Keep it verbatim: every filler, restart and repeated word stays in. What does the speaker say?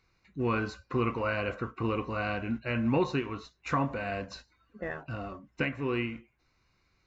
was political ad after political ad, and, and mostly it was Trump ads. Yeah. Uh, thankfully,